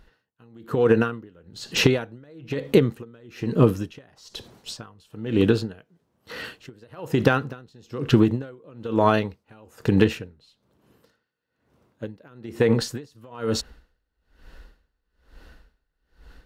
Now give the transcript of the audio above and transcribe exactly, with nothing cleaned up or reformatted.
and we called an ambulance. She had major inflammation of the chest. Sounds familiar, doesn't it? She was a healthy dan dance instructor with no underlying health conditions. And Andy thinks this virus